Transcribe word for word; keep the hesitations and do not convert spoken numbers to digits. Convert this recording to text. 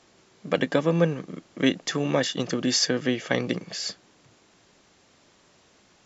but the government read too much into these survey findings